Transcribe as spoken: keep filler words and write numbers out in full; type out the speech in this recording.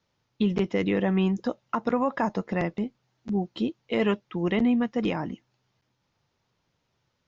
Il deterioramento ha provocato crepe, buchi e rotture nei materiali.